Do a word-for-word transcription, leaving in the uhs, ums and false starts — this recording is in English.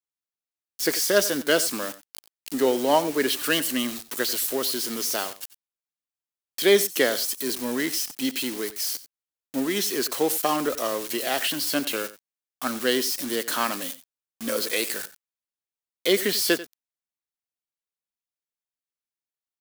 Success in Bessemer can go a long way to strengthening progressive forces in the South. Today's guest is Maurice B P Weeks. Maurice is co-founder of the Action Center on Race in the Economy, known as ACRE. ACRE sits